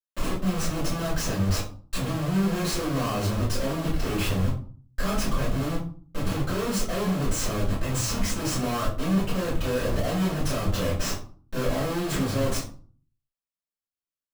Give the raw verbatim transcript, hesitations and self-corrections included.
Fitness needs an accent to be universal laws of its own dictation. Consequently, if it goes out of itself and seeks this law in the character of any of its objects, there always results